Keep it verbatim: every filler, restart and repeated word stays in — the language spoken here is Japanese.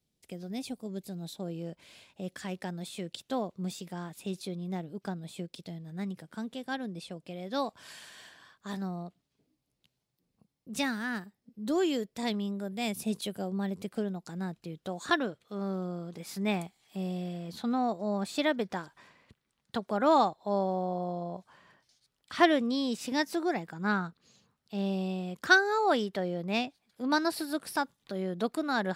けどね、植物のそういう、えー、開花の周期と虫が成虫になる羽化の周期というのは何か関係があるんでしょうけれど、あのじゃあどういうタイミングで成虫が生まれてくるのかなっていうと、春ですね、えー、その調べたところ春にしがつぐらいかな、えー、カンアオイというね、馬の鈴草という毒のある